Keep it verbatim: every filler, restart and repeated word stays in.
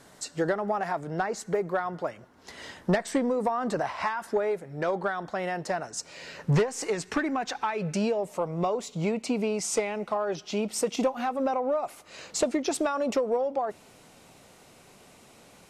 So you're going to want to have a nice big ground plane. Next we move on to the half-wave, no ground plane antennas. This is pretty much ideal for most U T Vs, sand cars, Jeeps that you don't have a metal roof. So if you're just mounting to a roll bar,